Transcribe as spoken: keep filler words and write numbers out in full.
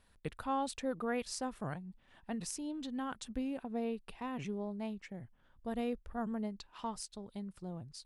It caused her great suffering, and seemed not to be of a casual nature, but a permanent hostile influence,